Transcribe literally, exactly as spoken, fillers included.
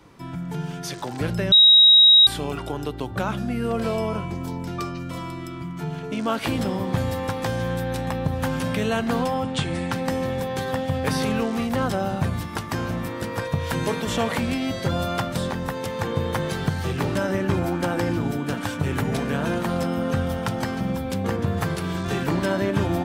Se convierte en sol cuando tocas mi dolor. Imagino que la noche es iluminada por tus ojitos de luna, de luna, de luna, de luna, de luna, de luna.